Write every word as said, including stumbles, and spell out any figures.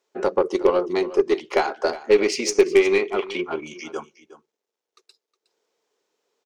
particolarmente delicata e resiste bene al clima rigido.